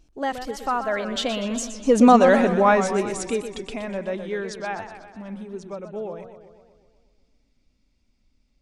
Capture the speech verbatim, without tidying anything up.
Left his father in chains. His mother had wisely escaped to Canada years back, when he was but a boy.